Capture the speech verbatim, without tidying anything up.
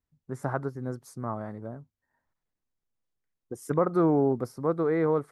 لسه لحد دلوقتي الناس بتسمعه يعني، فاهم؟ بس برضو بس برضو ايه هو